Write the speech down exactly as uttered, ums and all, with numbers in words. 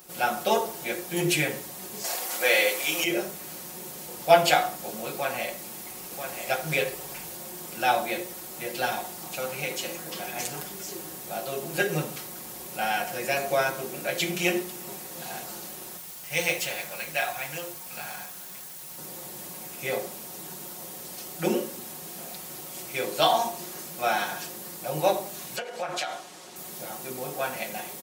làm tốt việc tuyên truyền về ý nghĩa quan trọng của mối quan hệ, quan hệ đặc biệt Lào Việt, Việt Lào cho thế hệ trẻ của cả hai nước. Và tôi cũng rất mừng là thời gian qua tôi cũng đã chứng kiến thế hệ trẻ của lãnh đạo hai nước là hiểu đúng, hiểu rõ và đóng góp rất quan trọng vào cái mối quan hệ này.